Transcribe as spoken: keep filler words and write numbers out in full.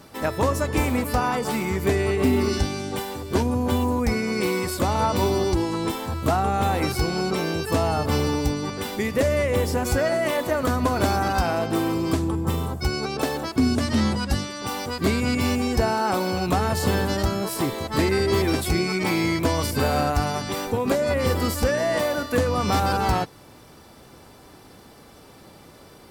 É a força que me faz viver. Por isso, amor, faz um favor, me deixa ser teu namorado. Me dá uma chance de eu te mostrar. Prometo ser o teu amado.